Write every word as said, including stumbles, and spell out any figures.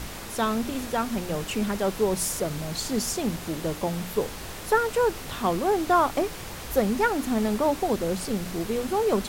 章，第四章很有趣，它叫做什么是幸福的工作。所以他就讨论到，哎，怎样才能够获得幸福？比如说有钱